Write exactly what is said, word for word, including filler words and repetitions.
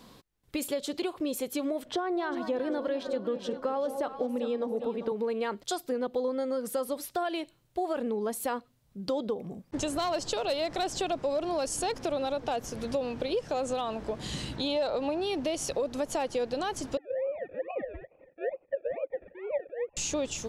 Після чотирьох місяців мовчання Ярина врешті дочекалася омріяного повідомлення. Частина полонених з Азовсталі повернулася додому. Дізналась вчора, я якраз вчора повернулася з сектору на ротацію, додому приїхала зранку. І мені десь о двадцятій одинадцять що чую.